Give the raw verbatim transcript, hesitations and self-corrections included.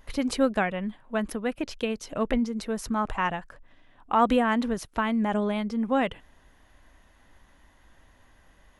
into a garden, whence a wicket gate opened into a small paddock. All beyond was fine meadow land and wood.